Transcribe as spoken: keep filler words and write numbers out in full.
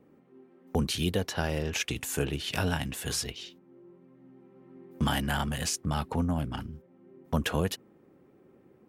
und jeder Teil steht völlig allein für sich. Mein Name ist Marco Neumann und heute